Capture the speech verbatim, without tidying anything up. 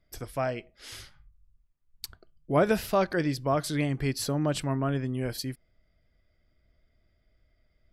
to the fight. Why the fuck are these boxers getting paid so much more money than U F C?